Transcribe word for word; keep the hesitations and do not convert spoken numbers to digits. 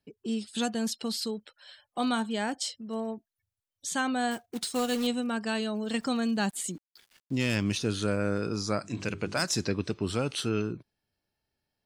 ich w żaden sposób omawiać, bo same utwory nie wymagają rekomendacji. Nie, myślę, że za interpretację tego typu rzeczy